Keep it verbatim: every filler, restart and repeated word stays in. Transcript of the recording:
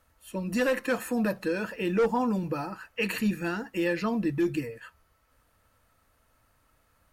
Son directeur fondateur est Laurent Lombard, écrivain et agent des deux guerres.